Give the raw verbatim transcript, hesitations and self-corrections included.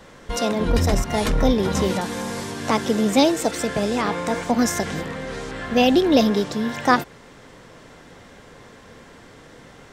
Channel को subscribe कर लीजिएगा ताकि डिज़ाइन सबसे पहले आप तक पहुंच सके। वेडिंग लहंगे की काफ़ी